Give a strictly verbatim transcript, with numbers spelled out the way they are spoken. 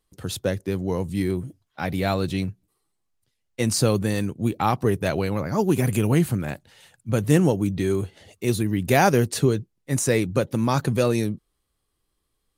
perspective, worldview, ideology. And so then we operate that way and we're like, oh, we got to get away from that. But then what we do is we regather to it and say, but the Machiavellian